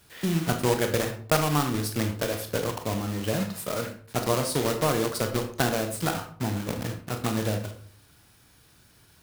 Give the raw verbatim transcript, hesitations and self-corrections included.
Mm. Att våga berätta vad man just längtar efter och vad man är rädd för. Att vara sårbar är också att blotta en rädsla många gånger. Att man är rädd